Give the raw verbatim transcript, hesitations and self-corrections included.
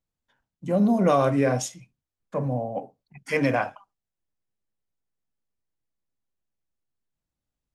Yo no lo haría así, como general.